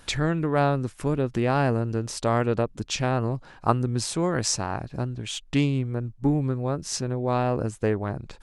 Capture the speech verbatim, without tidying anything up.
turned around the foot of the island and started up the channel on the Missouri side, under steam and booming once in a while as they went.